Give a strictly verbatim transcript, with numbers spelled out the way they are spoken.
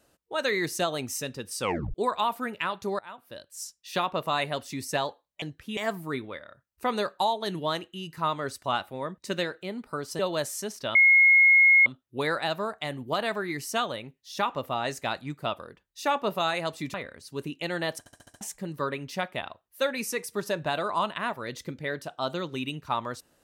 Whether you're selling scented soap or offering outdoor outfits, Shopify helps you sell and P everywhere. From their all-in-one e-commerce platform to their in-person O S system, wherever and whatever you're selling, Shopify's got you covered. Shopify helps you buyers with the internet's best converting checkout, thirty-six percent better on average compared to other leading commerce